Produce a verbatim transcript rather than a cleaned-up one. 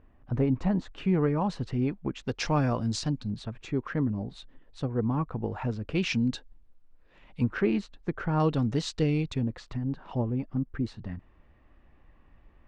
and the intense curiosity which the trial and sentence of two criminals so remarkable has occasioned, increased the crowd on this day to an extent wholly unprecedented.